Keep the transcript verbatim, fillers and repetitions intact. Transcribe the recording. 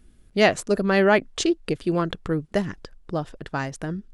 Yes, look at my right cheek if you want to prove that, Bluff advised them.